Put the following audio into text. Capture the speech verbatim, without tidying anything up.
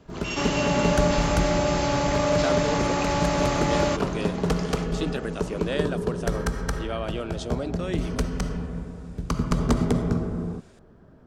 Creo que es interpretación de él, la fuerza que llevaba John en ese momento y bueno.